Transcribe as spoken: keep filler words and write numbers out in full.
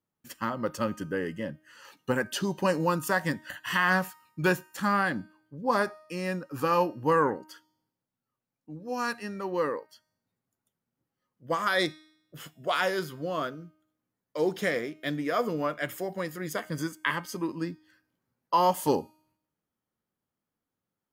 found my tongue today again. But at two point one seconds, half the time. What in the world? What in the world? Why, why is one okay and the other one at four point three seconds is absolutely awful?